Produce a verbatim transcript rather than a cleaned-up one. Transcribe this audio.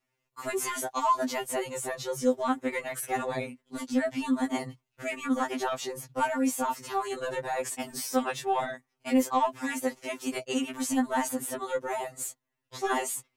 Quince has all the jet-setting essentials you'll want for your next getaway, like European linen, premium luggage options, buttery soft Italian leather bags, and so much more. And it's all priced at fifty to eighty percent less than similar brands. Plus,